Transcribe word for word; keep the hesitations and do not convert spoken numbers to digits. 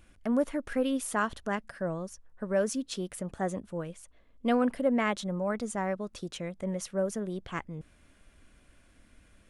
And with her pretty, soft black curls, her rosy cheeks and pleasant voice, no one could imagine a more desirable teacher than Miss Rosalie Patton.